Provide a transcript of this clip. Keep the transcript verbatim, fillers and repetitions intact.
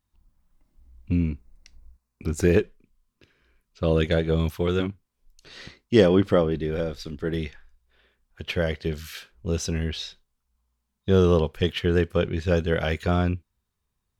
Hmm. That's it? That's all they got going for them? Yeah, we probably do have some pretty attractive listeners. You know the little picture they put beside their icon?